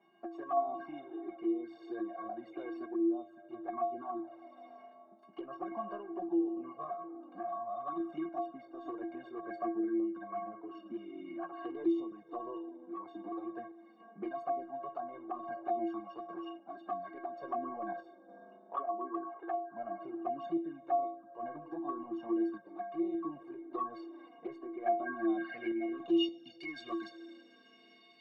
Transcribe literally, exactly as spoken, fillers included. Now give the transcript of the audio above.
Chema Gil, que es eh, analista de seguridad internacional, que nos va a contar un poco, nos va a dar ciertas pistas sobre qué es lo que está ocurriendo entre Marruecos y Argelia y sobre todo, lo más importante, ver hasta qué punto también va a afectarnos a nosotros, a España. ¿Qué tal, Chema? Muy buenas. Hola, muy buenas. ¿Qué tal? Bueno, en fin, vamos a intentar poner un poco de luz sobre este tema. ¿Qué conflicto es este que atañe a Argelia y Marruecos y qué es lo que